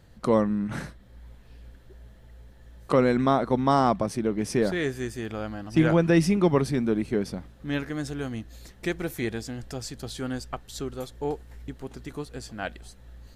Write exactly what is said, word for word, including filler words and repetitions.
con... Con el ma con mapas y lo que sea. Sí, sí, sí, lo de menos. cincuenta y cinco por ciento eligió esa. Mira el que me salió a mí. ¿Qué prefieres en estas situaciones absurdas o hipotéticos escenarios?